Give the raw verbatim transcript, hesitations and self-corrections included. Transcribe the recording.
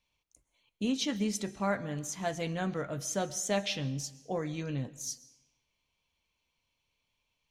Each of these departments has a number of subsections or units.